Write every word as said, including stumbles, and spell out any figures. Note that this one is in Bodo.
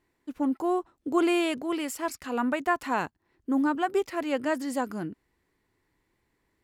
फ'नखौ गले गले चार्ज खालामबाय दाथा, नङाब्ला बेटारिया गाज्रि जागोन।